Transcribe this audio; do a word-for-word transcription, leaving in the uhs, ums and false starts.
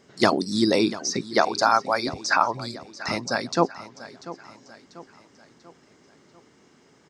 油意里食油炸鬼、炒麵、艇仔粥